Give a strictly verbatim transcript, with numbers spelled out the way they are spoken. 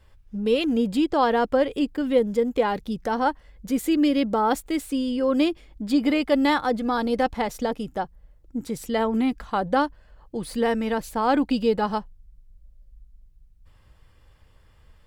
में निजी तौरा पर इक व्यंजन त्यार कीता हा जिस्सी मेरे बास ते सीईओ ने जिगरे कन्नै अजमाने दा फैसला कीता। जिसलै उ'नें खाद्धा उसलै मेरा साह् रुकी गेदा हा।